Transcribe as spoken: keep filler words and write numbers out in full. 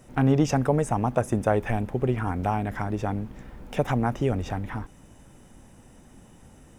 อันนี้ดิฉันก็ไม่สามารถตัดสินใจแทนผู้บริหารได้นะคะดิฉันแค่ทำหน้าที่ของดิฉันค่ะ